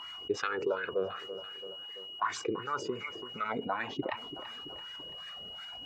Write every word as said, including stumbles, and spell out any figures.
Ya sabes la verdad. Ah, es que no, sí, no me, no me gira.